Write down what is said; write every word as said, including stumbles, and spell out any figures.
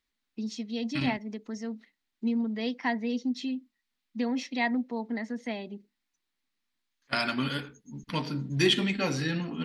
A gente via Hum. direto. E depois eu me mudei, casei, a gente deu um esfriado um pouco nessa série. Caramba, eu- pronto, desde que eu me casei, eu não,